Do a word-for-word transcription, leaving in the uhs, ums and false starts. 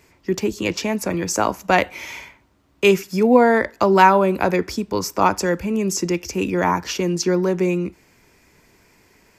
you're taking a chance on yourself. But if you're allowing other people's thoughts or opinions to dictate your actions, you're living